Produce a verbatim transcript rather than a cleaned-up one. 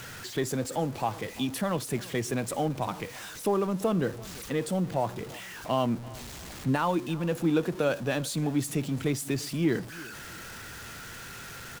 place in its own pocket. Eternals takes place in its own pocket. Thor Love and Thunder in its own pocket. Um, now, even if we look at the, the M C U movies taking place this year,